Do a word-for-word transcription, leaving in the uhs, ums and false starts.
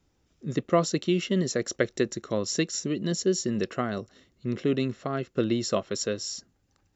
The prosecution is expected to call six witnesses in the trial including five Police officers